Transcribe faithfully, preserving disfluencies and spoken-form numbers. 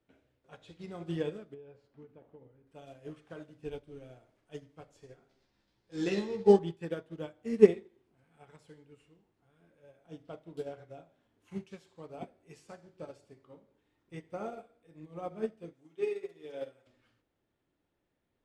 Atxekin handia da, beraz guetako eta euskal literatura aipatzea. Lehenengo literatura ere, arrazoin duzu, aipatu behar da, funtsezkoa da, ezagutarazteko, eta nolabait gure